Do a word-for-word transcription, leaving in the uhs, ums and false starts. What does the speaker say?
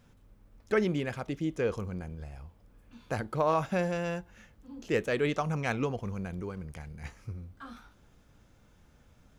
ก็ยินดีนะครับที่พี่เจอคนคนนั้นแล้วแต่ก็เสียใจด้วยที่ต้องทำงานร่วมกับคนคนนั้นด้วยเหมือนกันนะ